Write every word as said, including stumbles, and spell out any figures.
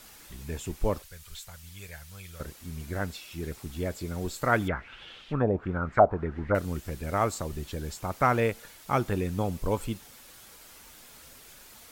de suport pentru stabilirea noilor imigranți și refugiați în Australia, unele finanțate de guvernul federal sau de cele statale, altele non-profit,